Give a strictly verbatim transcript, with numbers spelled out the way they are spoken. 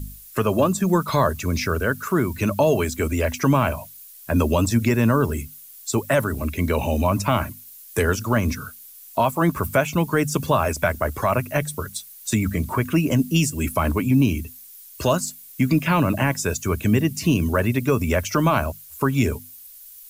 For the ones who work hard to ensure their crew can always go the extra mile, and the ones who get in early so everyone can go home on time, there's Grainger, offering professional-grade supplies backed by product experts so you can quickly and easily find what you need. Plus, you can count on access to a committed team ready to go the extra mile for you.